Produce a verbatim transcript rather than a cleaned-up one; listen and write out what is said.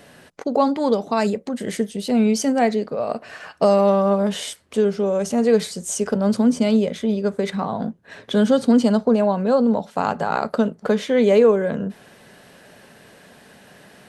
曝光度的话，也不只是局限于现在这个，呃，是就是说现在这个时期，可能从前也是一个非常，只能说从前的互联网没有那么发达，可可是也有人